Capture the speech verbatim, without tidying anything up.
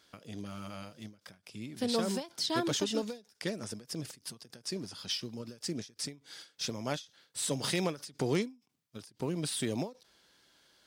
עם, ה, עם הקקי. ונובט שם? ופשוט פשוט... נובט, כן, אז הם בעצם מפיצות את העצים, וזה חשוב מאוד לעצים. יש עצים שממש סומכים על הציפורים, על ציפורים מסוימות,